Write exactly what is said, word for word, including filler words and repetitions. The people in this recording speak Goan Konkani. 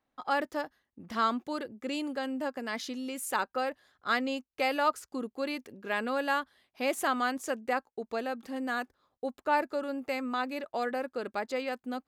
अर्थ धामपूर ग्रीन गंधक नाशिल्ली साकर आनी कॅलॉग्स कुरकुरीत ग्रानोला हें सामान सद्याक उपलब्ध नात, उपकार करून ते मागीर ऑर्डर करपाचे यत्न